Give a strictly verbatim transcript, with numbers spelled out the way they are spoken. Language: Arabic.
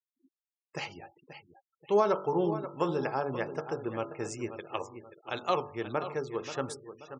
تحياتي تحياتي. طوال قرون ظل العالم يعتقد بمركزية الأرض. الأرض هي المركز والشمس